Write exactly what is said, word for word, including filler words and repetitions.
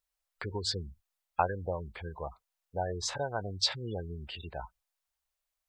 그곳은 아름다운 별과 나의 사랑하는 참이 열린 길이다.